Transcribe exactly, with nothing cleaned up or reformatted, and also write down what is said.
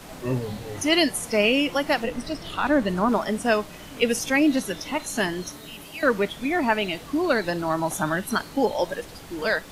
Mm-hmm. Didn't stay like that, but it was just hotter than normal. And so it was strange as a Texan to leave here, which we are having a cooler than normal summer. It's not cool, but it's just cooler.